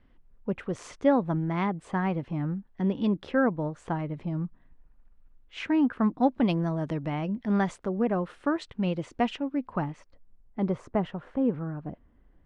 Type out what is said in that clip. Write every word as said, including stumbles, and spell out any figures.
which was still the mad side of him and the incurable side of him, shrank from opening the leather bag unless the widow first made a special request and a special favor of it.